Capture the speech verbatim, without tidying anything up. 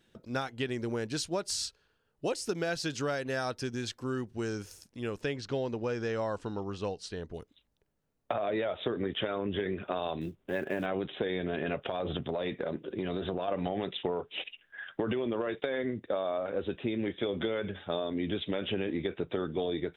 not getting the win. Just what's what's the message right now to this group with, you know, things going the way they are from a result standpoint? Uh, yeah, certainly challenging, um, and, and I would say in a, in a positive light. Um, you know, there's a lot of moments where we're doing the right thing. Uh, as a team, we feel good. Um, you just mentioned it. You get the third goal, you get